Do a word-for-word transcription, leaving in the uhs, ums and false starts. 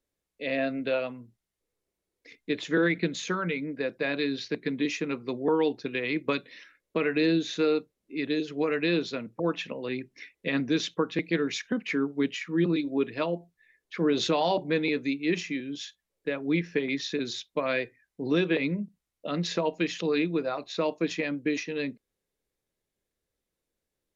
And um, it's very concerning that that is the condition of the world today, but but it is uh, it is what it is, unfortunately. And this particular scripture, which really would help to resolve many of the issues that we face, is by living unselfishly, without selfish ambition and